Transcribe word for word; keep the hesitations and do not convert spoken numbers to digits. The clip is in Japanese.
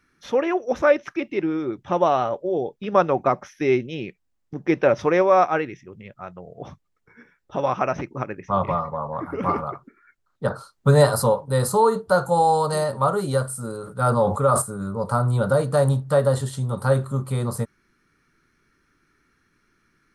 それを押さえつけてるパワーを今の学生に向けたら、それはあれですよね。あの、パワハラセクハラですまあよね。まあまあまあ、パワハラ。いや、これね、そう。で、そういった、こうね、悪いやつが、あの、クラスの担任は大体日体大出身の体育系の先